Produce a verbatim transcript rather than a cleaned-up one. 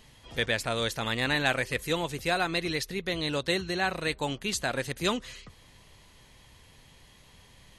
Pepe ha estado esta mañana en la recepción oficial a Meryl Streep en el Hotel de la Reconquista, recepción